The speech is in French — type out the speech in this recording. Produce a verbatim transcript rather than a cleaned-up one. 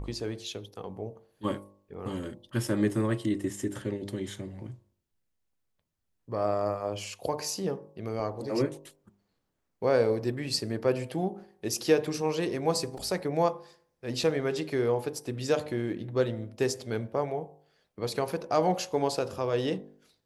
coup, il savait qu'Hicham c'était un bon. Ouais. Et voilà. Ouais. Après, ça m'étonnerait qu'il ait testé très longtemps, Hicham, en vrai. Bah, je crois que si, hein. Il m'avait raconté Ah que ouais? c'était. Ouais, au début, il s'aimait pas du tout. Et ce qui a tout changé, et moi, c'est pour ça que moi, euh, Hicham, il m'a dit que en fait, c'était bizarre que Iqbal, il me teste même pas, moi. Parce qu'en fait, avant que je commence à travailler,